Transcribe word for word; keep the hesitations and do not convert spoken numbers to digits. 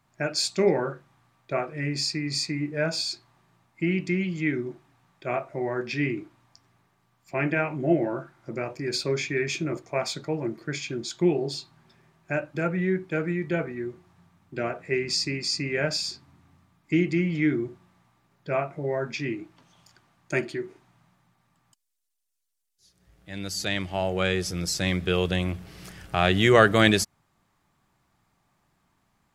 at store dot a c c s e d u dot org. Find out more about the Association of Classical and Christian Schools at w w w dot a c c s e d u dot org. Thank you. In the same hallways, in the same building, uh, you are going to